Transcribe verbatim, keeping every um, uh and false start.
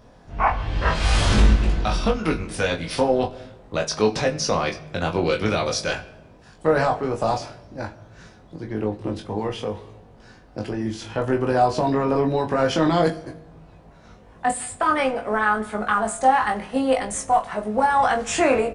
one hundred thirty-four. Let's go pen side and have a word with Alistair. Very happy with that. Yeah, it was a good opening score, so it leaves everybody else under a little more pressure now. A stunning round from Alistair, and he and Spot have well and truly